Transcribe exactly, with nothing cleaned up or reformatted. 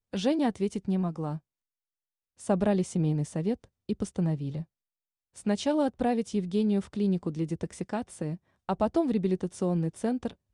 Женя ответить не могла. Собрали семейный совет и постановили. Сначала отправить Евгению в клинику для детоксикации, а потом в реабилитационный центр